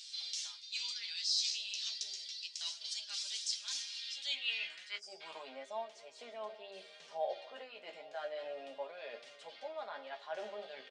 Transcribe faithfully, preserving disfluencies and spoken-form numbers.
겁니다. 이론을 열심히 하고 있다고 생각을 했지만 선생님 문제집으로 인해서 제 실력이 더 업그레이드 된다는 거를 저뿐만 아니라 다른 분들